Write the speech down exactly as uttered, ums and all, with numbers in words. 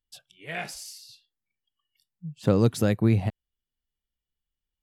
Yes. So it looks like we have